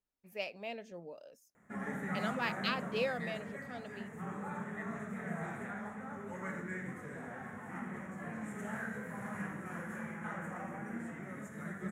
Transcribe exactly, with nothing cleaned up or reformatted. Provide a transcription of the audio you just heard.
exact manager was. And I'm like, I dare a manager come to me.